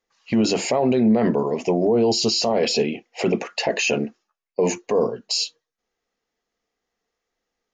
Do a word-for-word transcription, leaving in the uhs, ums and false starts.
He was a founding member of the Royal Society for the Protection of Birds.